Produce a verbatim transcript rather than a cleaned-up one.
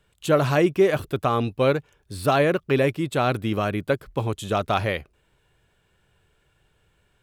چڑھائی کے اختتام پر زائر قلعہ کی چار دیواری تک پہنچ جاتا ہے۔